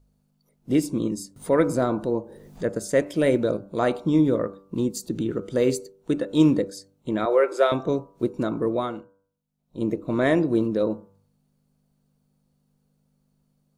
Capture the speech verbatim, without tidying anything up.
This means, for example, that a set label like New York needs to be replaced with the index, in our example with number one. In the command window,